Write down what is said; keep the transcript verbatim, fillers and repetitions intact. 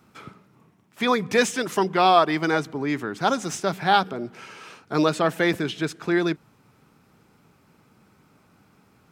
Feeling distant from God even as believers. How does this stuff happen unless our faith is just clearly